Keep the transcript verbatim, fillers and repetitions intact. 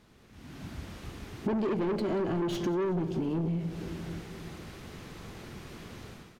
Nimm dir eventuell einen Stuhl mit Lehne.